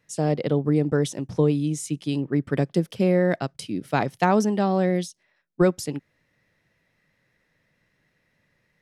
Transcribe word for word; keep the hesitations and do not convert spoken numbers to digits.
said it'll reimburse employees seeking reproductive care up to five thousand dollars. Ropes and